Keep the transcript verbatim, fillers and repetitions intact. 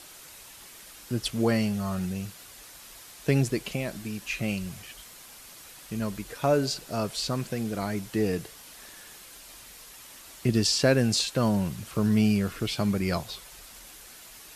that's weighing on me, things that can't be changed, you know, because of something that I did, it is set in stone for me or for somebody else.